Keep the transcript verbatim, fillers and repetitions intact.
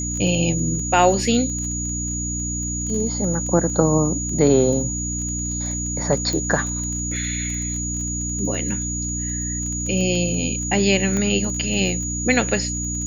eh, pausing. Sí, sí, me acuerdo de esa chica. Bueno, eh, ayer me dijo que, bueno, pues